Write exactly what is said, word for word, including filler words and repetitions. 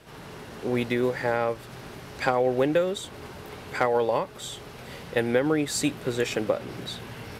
We do have power windows, power locks, and memory seat position buttons.